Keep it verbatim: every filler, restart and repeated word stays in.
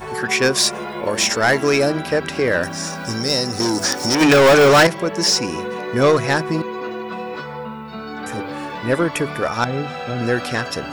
handkerchiefs, or straggly unkept hair, the men who knew no other life but the sea, no happiness, never took their eyes from their captain.